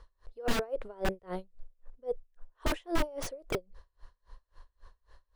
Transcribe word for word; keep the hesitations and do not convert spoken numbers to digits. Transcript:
You are right, Valentine. But how shall I ascertain?